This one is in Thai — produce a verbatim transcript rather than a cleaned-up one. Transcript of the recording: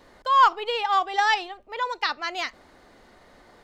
ก็ออกไปดิออกไปเลยไม่ต้องมากลับมาเนี่ย